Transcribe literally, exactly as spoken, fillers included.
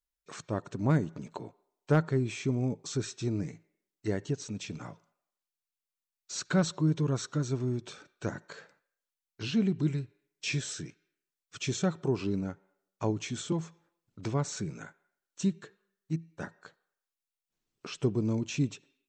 в такт маятнику, такающему со стены, и отец начинал. Сказку эту рассказывают так. Жили-были часы. В часах пружина, а у часов два сына – тик и так. Чтобы научить